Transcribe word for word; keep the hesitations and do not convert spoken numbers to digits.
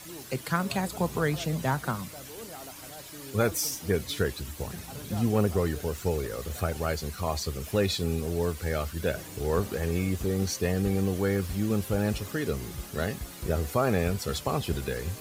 at comcast corporation dot com. Let's get straight to the point. You want to grow your portfolio to fight rising costs of inflation or pay off your debt or anything standing in the way of you and financial freedom, right? Yahoo Finance, our sponsor today,